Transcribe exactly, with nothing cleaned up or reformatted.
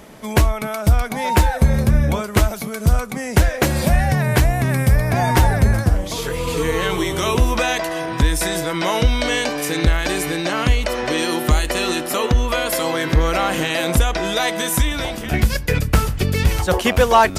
You wanna hug me? What rhymes with hug me? Can we go back? This is the moment. Tonight is the night. We'll fight till it's over. So we put our hands up like the ceiling. So keep it locked